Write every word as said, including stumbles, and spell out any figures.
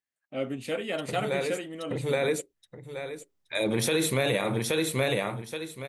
آه، بن شرقي، انا مش عارف بن لا لسه. شرقي مين ولا لا شمال. لسه. لا لسه. آه، بن شرقي شمالي يا عم، بن شرقي شمالي يا عم، بن شرقي شمالي.